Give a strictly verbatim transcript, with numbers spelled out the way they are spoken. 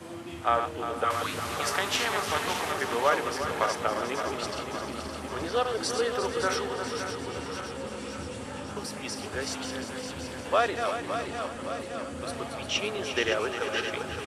А оттуда домой нескончаемым потоком прибывали высокопоставленные гости. Внезапно к Слейтеру подошел в списке гостей. Парень, без подсвечения с дырявой крышей.